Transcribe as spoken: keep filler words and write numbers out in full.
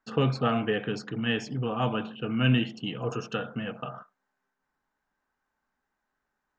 Des Volkswagen-Werkes gemäß überarbeiteter Mönnig die Autostadt mehrfach.